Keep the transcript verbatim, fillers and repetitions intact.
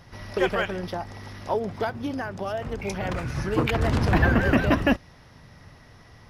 Put your purple in chat. Oh, grab your nan, boy, nipple hair and fling the left to